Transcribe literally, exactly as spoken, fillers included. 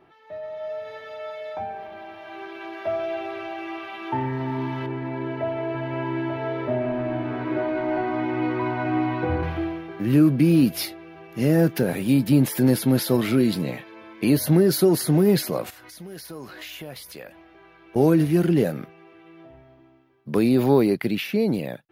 Любить — это единственный смысл жизни. И смысл смыслов — смысл счастья. Поль Верлен. Боевое крещение